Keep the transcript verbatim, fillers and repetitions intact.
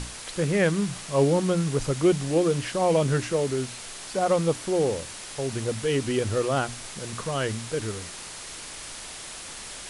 To him, a woman with a good woolen shawl on her shoulders sat on the floor, holding a baby in her lap and crying bitterly.